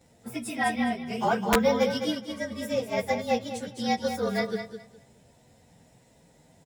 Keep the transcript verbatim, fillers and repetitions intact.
उसे चिल्लाने लग गई और बोलने लगी कि इतनी जल्दी से ऐसा नहीं है कि छुट्टियां तो सोना